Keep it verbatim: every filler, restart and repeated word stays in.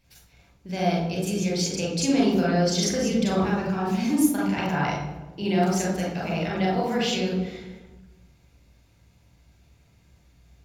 that it's easier to take too many photos just because you don't have the confidence like I got, you know? So it's like, okay, I'm gonna overshoot.